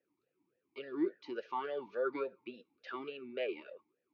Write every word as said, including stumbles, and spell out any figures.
En route to the final Virgo beat Tony Mayo.